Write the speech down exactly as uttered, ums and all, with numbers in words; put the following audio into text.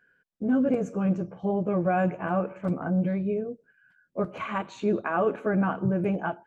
Nobody's going to pull the rug out from under you or catch you out for not living up